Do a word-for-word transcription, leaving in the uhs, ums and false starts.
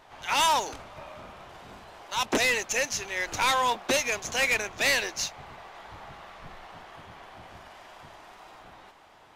Oh! Not paying attention here. Tyrone Bigham's taking advantage.